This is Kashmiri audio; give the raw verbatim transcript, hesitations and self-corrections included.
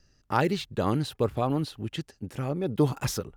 آیرش ڈانس پرفارمنس وچھِتھ درٛاو مےٚ دۄہ اصل۔